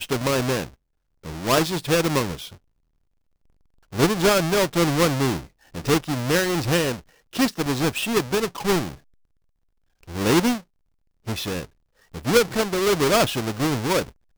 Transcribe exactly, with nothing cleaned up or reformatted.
of my men, the wisest head among us. Little John knelt on one knee, and taking Marion's hand, kissed it as if she had been a queen. "Lady," he said, "if you have come to live with us in the green wood,